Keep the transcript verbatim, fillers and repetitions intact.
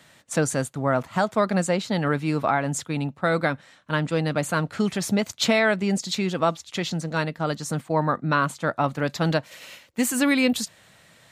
So says the World Health Organization in a review of Ireland's screening programme. And I'm joined now by Sam Coulter-Smith, Chair of the Institute of Obstetricians and Gynaecologists and former Master of the Rotunda. This is a really interesting